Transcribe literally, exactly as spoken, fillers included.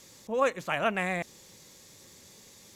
โอ้ยใส่ละแน่